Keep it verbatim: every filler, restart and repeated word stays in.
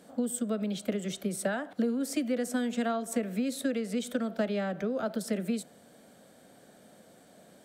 O Subministério da Justiça, Leuci, Direção-Geral de Serviço, Registro Notariado, ato serviço